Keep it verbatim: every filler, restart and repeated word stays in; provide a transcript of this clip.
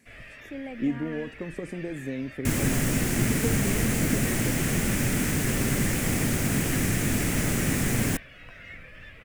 Que legal. E do outro como se fosse um desenho feito.